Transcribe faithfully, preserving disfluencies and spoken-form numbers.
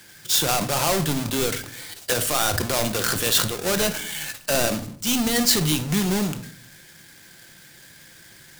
behoudender uh, vaak dan de gevestigde orde. Uh, die mensen die ik nu noem,